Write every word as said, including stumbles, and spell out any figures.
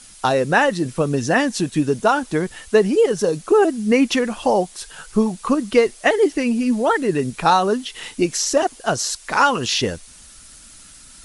I imagine from his answer to the doctor that he is a good-natured hulk who could get anything he wanted in college except a scholarship.